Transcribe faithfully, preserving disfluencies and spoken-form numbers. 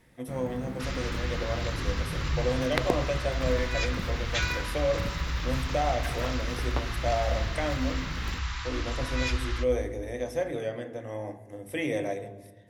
Muchas, muchas cosas que se tienen que tomar en consideración. Por lo general, cuando está echando aire caliente porque el compresor no está actuando, es decir, no está arrancando, porque no está haciendo su ciclo de, que tiene que hacer y obviamente no, no enfría el aire.